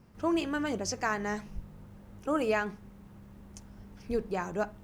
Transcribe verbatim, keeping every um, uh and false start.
พรุ่งนี้มันมาหยุดราชการนะรู้หรือยังหยุดยาวด้วย